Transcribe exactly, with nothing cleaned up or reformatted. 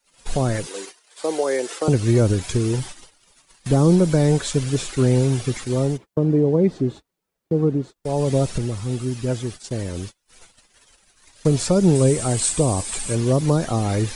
quietly, some way in front of the other two, down the banks of the stream which runs from the oasis till it is swallowed up in the hungry desert sands, when suddenly I stopped and rubbed my eyes